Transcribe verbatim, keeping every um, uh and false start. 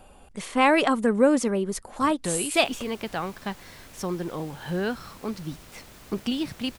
The Fairy of the Rosary was quite sick. In seinen Gedanken, sondern auch hoch und weit. Und gleich bleibt